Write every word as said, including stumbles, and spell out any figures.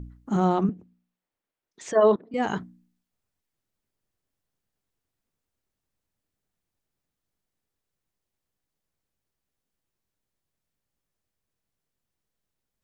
Um, so yeah.